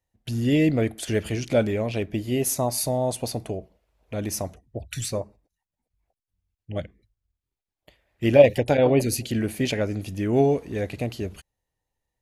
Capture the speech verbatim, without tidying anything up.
Billet, il m'avait- parce que j'avais pris juste l'aller, hein, j'avais payé cinq cent soixante euros. L'aller simple, pour tout ça. Ouais. Et là, il y a Qatar Airways aussi qui le fait. J'ai regardé une vidéo, il y a quelqu'un qui a pris.